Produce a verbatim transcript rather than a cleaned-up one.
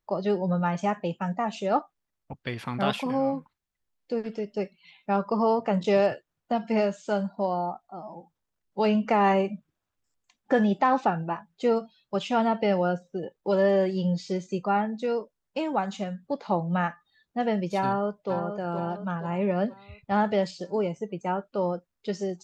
过就我们马来西亚北方大学哦，哦北方大学、哦，对对对，然后过后感觉那边的生活，呃，我应该跟你倒反吧。就我去到那边，我是我的饮食习惯就因为完全不同嘛，那边比是较多的马来人，然后那边的食物也是比较多，就是